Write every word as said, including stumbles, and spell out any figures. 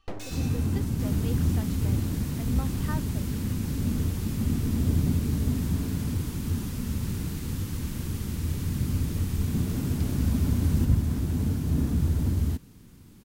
because the sister makes such men and must have them.